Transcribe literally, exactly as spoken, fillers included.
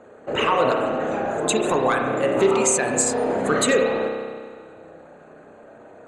Paladine, two for one at fifty cents for two.